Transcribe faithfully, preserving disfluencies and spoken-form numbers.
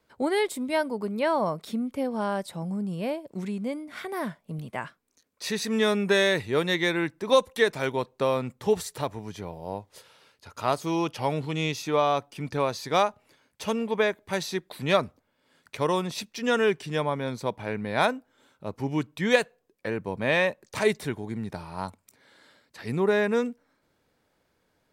오늘 준비한 곡은요. 김태화, 정훈이의 우리는 하나입니다. 칠십 년대 연예계를 뜨겁게 달궜던 톱스타 부부죠. 자, 가수 정훈이 씨와 김태화 씨가 천구백팔십구 년 결혼 십 주년을 기념하면서 발매한 부부 듀엣 앨범의 타이틀곡입니다. 자, 이 노래는